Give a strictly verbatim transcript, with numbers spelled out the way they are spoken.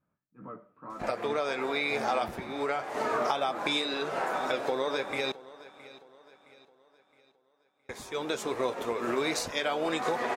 La estatura de Luis, a la figura, a la piel, el color de piel, la expresión de su rostro. Luis era único.